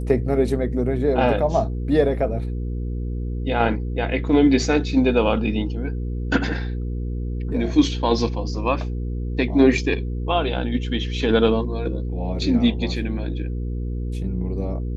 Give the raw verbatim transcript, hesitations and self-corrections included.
teknoloji meknoloji evet. evet ama bir yere kadar. Yani, yani ekonomi desen Çin'de de var dediğin gibi. Nüfus fazla fazla var. Teknolojide var yani üç beş bir şeyler adamlarda. Var Çin ya, deyip var. Geçelim bence. Çin burada